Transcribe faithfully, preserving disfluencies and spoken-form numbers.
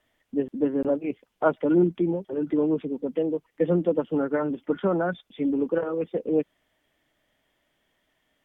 desde, desde David hasta el último, el último músico que tengo, que son todas unas grandes personas, se involucraron en ese, en ese